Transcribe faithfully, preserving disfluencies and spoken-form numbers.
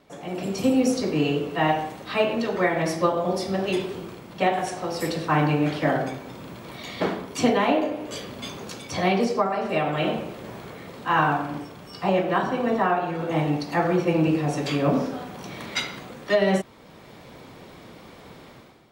And continues to be that heightened awareness will ultimately get us closer to finding a cure. Tonight, tonight is for my family. Um, I am nothing without you and everything because of you. The